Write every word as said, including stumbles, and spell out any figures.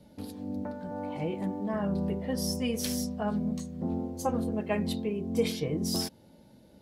Okay, and now because these um, some of them are going to be dishes,